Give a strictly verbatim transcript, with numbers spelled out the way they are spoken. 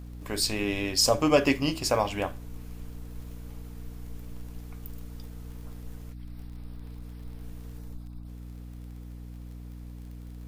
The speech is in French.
Donc c'est, c'est un peu ma technique et ça marche bien.